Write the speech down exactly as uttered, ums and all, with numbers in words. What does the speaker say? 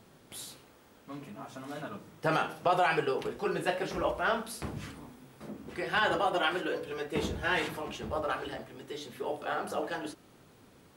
ممكن عشان ما انالوج. تمام، بقدر اعمل له، الكل متذكر شو الاوب امبس؟ اوكي، هذا بقدر اعمل له امبلمنتيشن، هاي الفانكشن بقدر اعملها امبلمنتيشن في اوب امبس او كان